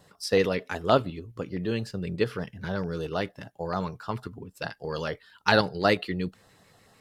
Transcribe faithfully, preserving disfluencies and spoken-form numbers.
say like, I love you, but you're doing something different and I don't really like that, or I'm uncomfortable with that, or like, I don't like your new